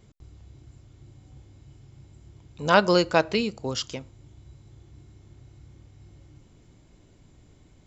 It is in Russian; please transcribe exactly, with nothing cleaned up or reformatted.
наглые коты и кошки